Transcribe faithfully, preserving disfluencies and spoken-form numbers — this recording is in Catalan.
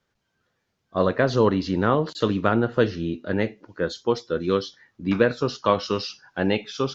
A la casa original se li van afegir en èpoques posteriors diversos cossos annexos